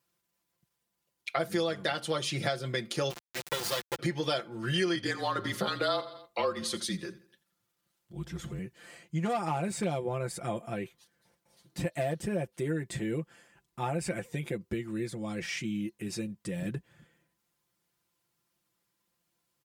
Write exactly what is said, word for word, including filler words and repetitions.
I feel like that's why she hasn't been killed. Because like the people that really didn't want to be found out already succeeded. We'll just wait. You know, honestly, I want to I to add to that theory too. Honestly, I think a big reason why she isn't dead